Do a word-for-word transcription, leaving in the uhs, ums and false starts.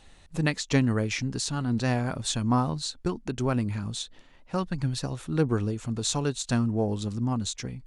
The next generation, the son and heir of Sir Miles, built the dwelling-house, helping himself liberally from the solid stone walls of the monastery.